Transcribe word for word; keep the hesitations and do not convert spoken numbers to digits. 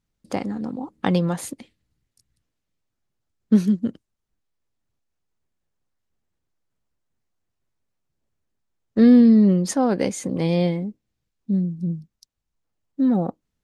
みたいなのもありますね。うん、そうですね。うんうん。もう